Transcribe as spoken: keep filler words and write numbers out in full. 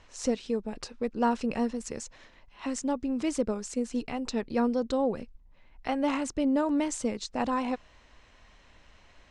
said Hubert with laughing emphasis, "has not been visible since he entered yonder doorway, and there has been no message that I have—"